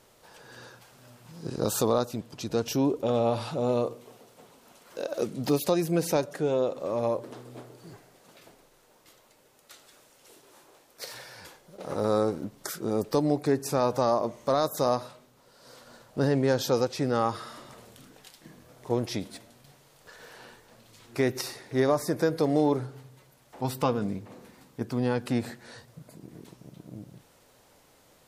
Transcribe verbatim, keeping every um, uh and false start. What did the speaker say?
Ja sa vrátim k počítaču. Dostali sme sa k... k tomu, keď sa tá práca Nehemiáša začína končiť. Keď je vlastne tento múr postavený. Je tu nejakých